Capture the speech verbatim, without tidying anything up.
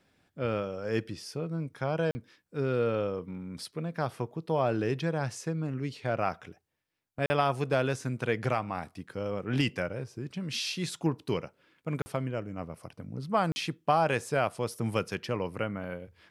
uh, episod în care uh, spune că a făcut o alegere asemenea lui Heracle. El a avut de ales între gramatică, litere, să zicem, și sculptură. Pentru că familia lui nu avea foarte mulți bani și pare să a fost învățăcel o vreme